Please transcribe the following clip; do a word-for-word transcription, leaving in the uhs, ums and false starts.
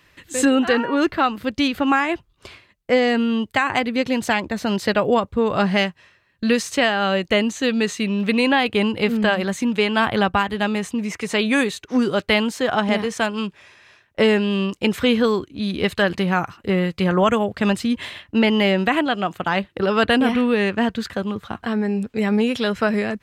siden den udkom, fordi for mig, øhm, der er det virkelig en sang, der sådan sætter ord på at have lyst til at danse med sine veninder igen efter, mm. eller sine venner, eller bare det der med, sådan, vi skal seriøst ud og danse, og have ja. det sådan øhm, en frihed i efter alt det her, øh, det her lorteår, kan man sige. Men øh, hvad handler den om for dig? Eller hvordan ja. har du, øh, hvad har du skrevet den ud fra? Jamen, jeg er mega glad for at høre,